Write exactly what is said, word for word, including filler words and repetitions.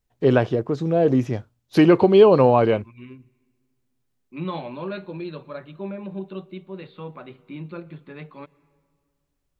El ajiaco es una delicia. ¿Sí lo he comido o no, Adrián? Ujú. No, no lo he comido. Por aquí comemos otro tipo de sopa, distinto al que ustedes comen.